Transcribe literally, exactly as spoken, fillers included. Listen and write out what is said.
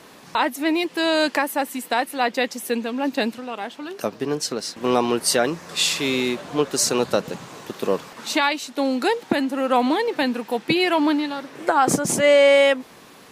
Ați venit ca să asistați la ceea ce se întâmplă în centrul orașului? Da, bineînțeles. Bun la mulți ani și multă sănătate tuturor. Și ai și tu un gând pentru români, pentru copiii românilor? Da, să se